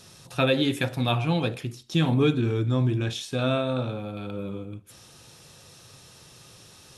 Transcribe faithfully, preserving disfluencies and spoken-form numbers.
travailler et faire ton argent, on va te critiquer en mode euh, non mais lâche ça, euh,